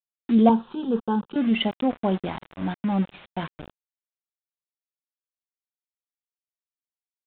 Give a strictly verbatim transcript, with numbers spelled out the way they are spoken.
Il a fait les peintures du château royal, maintenant disparu.